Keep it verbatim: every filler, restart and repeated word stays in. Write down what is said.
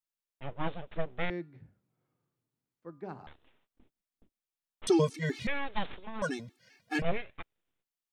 It wasn't too big for God. So if you're here this morning and you